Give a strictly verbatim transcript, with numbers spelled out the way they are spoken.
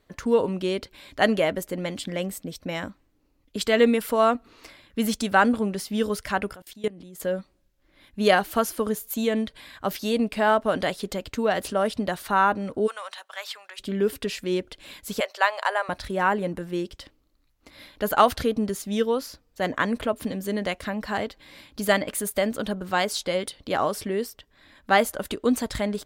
Natur umgeht, dann gäbe es den Menschen längst nicht mehr. Ich stelle mir vor, wie sich die Wanderung des Virus kartografieren ließe, wie er phosphoreszierend auf jeden Körper und Architektur als leuchtender Faden ohne Unterbrechung durch die Lüfte schwebt, sich entlang aller Materialien bewegt. Das Auftreten des Virus, sein Anklopfen im Sinne der Krankheit, die seine Existenz unter Beweis stellt, die er auslöst, weist auf die Unzertrennlichkeit